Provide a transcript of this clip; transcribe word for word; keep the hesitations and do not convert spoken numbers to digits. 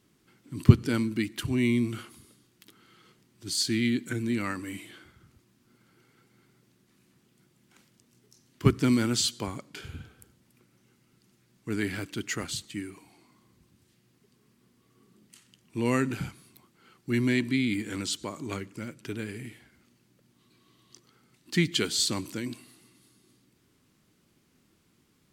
and put them between the sea and the army. Put them in a spot where they had to trust you. Lord, we may be in a spot like that today. Teach us something.